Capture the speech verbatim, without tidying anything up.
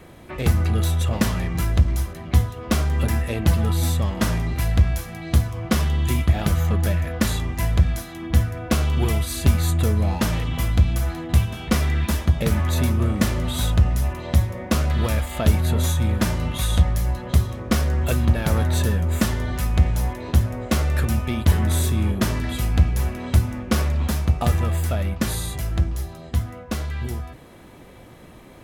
Endless time, an endless sign, the alphabet will cease to rhyme. Empty rooms where fate assumes a narrative can be consumed. Other fates will